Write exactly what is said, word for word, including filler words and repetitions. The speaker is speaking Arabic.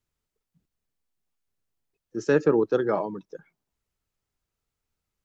تسافر وترجع اه مرتاح.